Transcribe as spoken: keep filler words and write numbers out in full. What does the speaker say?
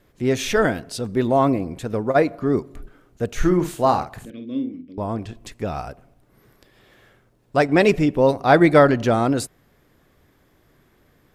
the assurance of belonging to the right group, the true flock that alone belonged to God. Like many people, I regarded John as